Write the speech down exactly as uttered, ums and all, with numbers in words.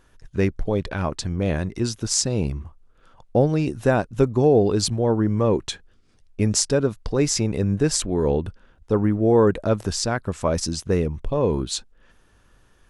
they point out to man is the same, only that the goal is more remote. Instead of placing in this world the reward of the sacrifices they impose,